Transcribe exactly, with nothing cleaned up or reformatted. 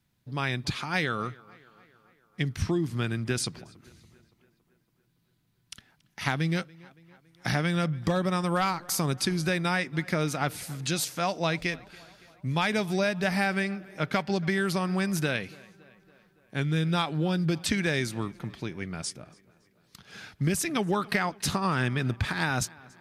my entire improvement in discipline. Having a having a bourbon on the rocks on a Tuesday night because I f- just felt like it might have led to having a couple of beers on Wednesday. And then not one but two days were completely messed up. Missing a workout time in the past